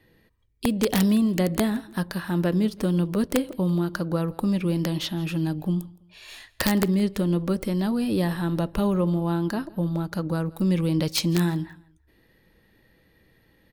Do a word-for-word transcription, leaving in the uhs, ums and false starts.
Idi Amin Dada akahamba Milton Obote omu mwaka gwa rukumi rwenda nshanju na gumwe kandi Milton Obote nawe yahamba Paulo Muwanga omu mwaka gwa rukumi rwenda kinaana.